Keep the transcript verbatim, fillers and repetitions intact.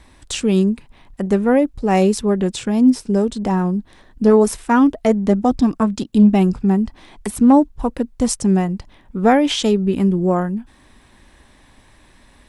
shrink. At the very place where the train slowed down, there was found at the bottom of the embankment a small pocket testament, very shabby and worn.